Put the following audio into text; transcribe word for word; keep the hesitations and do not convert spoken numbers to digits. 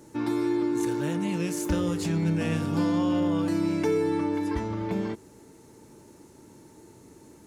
Зелений листочок не горить.